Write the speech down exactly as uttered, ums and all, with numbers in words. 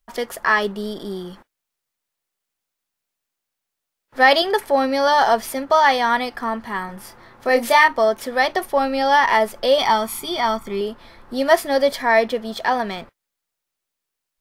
suffix I D E. Writing the formula of simple ionic compounds. For example, to write the formula as A L C L three, you must know the charge of each element.